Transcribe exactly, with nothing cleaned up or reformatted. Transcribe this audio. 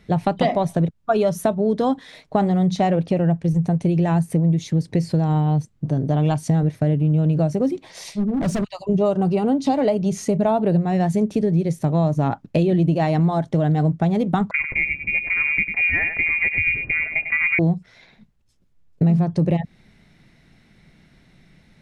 L'ha fatto Cioè, apposta perché poi io ho saputo quando non c'ero, perché ero rappresentante di classe, quindi uscivo spesso da- da- dalla classe mia per fare riunioni, cose così. Ho mhm. saputo che un giorno che io non c'ero, lei disse proprio che mi aveva sentito dire sta cosa e io litigai a morte con la mia compagna di banco. Tu mi hai fatto prendere.